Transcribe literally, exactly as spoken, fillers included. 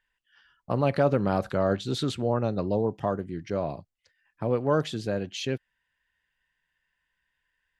Unlike other mouth guards, this is worn on the lower part of your jaw. How it works is that it shifts